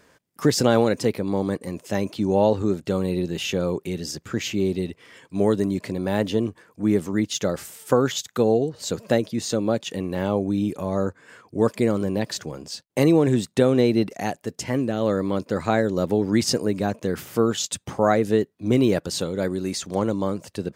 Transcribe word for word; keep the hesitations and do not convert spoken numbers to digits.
Chris and I want to take a moment and thank you all who have donated to the show. It is appreciated more than you can imagine. We have reached our first goal, so thank you so much, and now we are working on the next ones. Anyone who's donated at the ten dollars a month or higher level recently got their first private mini episode. I release one a month to the